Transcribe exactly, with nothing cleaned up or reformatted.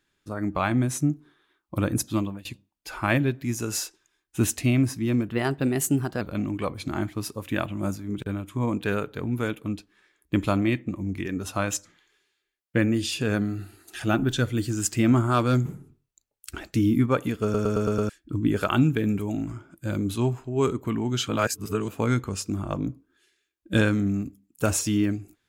sagen, beimessen oder insbesondere welche Teile dieses Systems wir mit während bemessen, hat er einen unglaublichen Einfluss auf die Art und Weise, wie wir mit der Natur und der, der Umwelt und dem Planeten umgehen. Das heißt, wenn ich ähm, landwirtschaftliche Systeme habe, die über ihre, über ihre Anwendung ähm, so hohe ökologische Leistungs- oder Folgekosten haben, ähm, dass sie